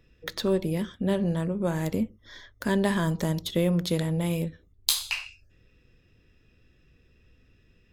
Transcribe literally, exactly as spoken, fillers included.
Victoria nari na Lubaale kandi aha ntandikiroyo y'omugyera Nile.